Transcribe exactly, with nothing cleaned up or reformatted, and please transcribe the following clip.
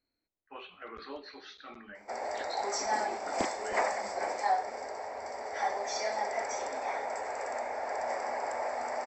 But I was also stumbling.